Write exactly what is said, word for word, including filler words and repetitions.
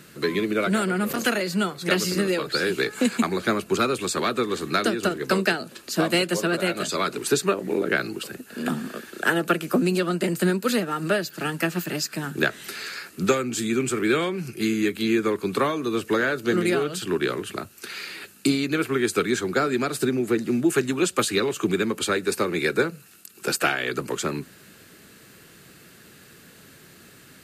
Bé, jo no, no, no, no em falta res, no, gràcies a Déu. Eh? Bé, amb les cames posades, les sabates, les sandàlies... Tot, tot, com cal. Sabateta, sabateta. No, sabata. Vostè semblava molt elegant, vostè. No, ara perquè quan vingui el bon temps també em posaré bambes, però encara fa fresca. Ja. Doncs, i d'un servidor, i aquí del control, de desplegats, benvinguts, l'Oriol, esclar. I anem a explicar històries, com cada dimarts tenim un bufet lliure especial, els convidem a passar i tastar una miqueta. Tastar, eh? Tampoc se'n...